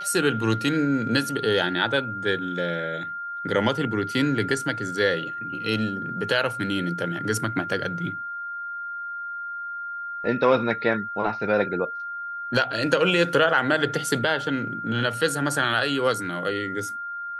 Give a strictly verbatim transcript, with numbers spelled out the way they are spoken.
بتحسب البروتين نسبة، يعني عدد ال- جرامات البروتين لجسمك ازاي؟ يعني ايه ال... بتعرف منين انت م- جسمك محتاج قد ايه؟ انت وزنك كام وانا احسبها لك دلوقتي؟ لا، انت قول لي ايه الطريقة العامة اللي بتحسب بيها عشان ننفذها مثلا على اي وزن او اي جسم.